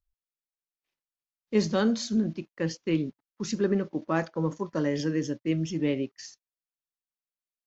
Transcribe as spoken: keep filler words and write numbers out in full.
És doncs un antic castell, possiblement ocupat com a fortalesa des de temps ibèrics.